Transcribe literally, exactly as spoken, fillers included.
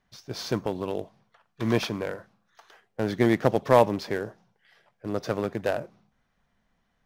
It's this simple little emission there. Now there's going to be a couple problems here, and let's have a look at that.